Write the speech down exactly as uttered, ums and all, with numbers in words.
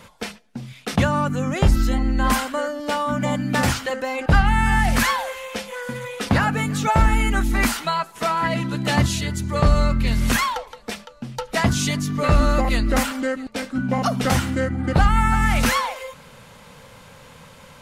You're the reason I'm alone and masturbate. I, I've been trying to fix my pride, but that shit's broken. That shit's broken. Lie.